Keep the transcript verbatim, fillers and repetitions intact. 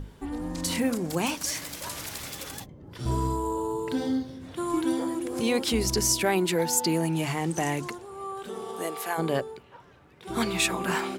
Too wet? You accused a stranger of stealing your handbag, then found it on your shoulder.